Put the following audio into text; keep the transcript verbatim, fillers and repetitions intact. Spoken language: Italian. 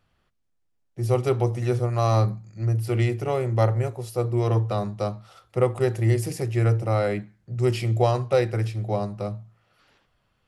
Di solito le bottiglie sono a mezzo litro, in bar mio costa due euro e ottanta e ottanta, però qui a Trieste si aggira tra i due e cinquanta e i tre e cinquanta.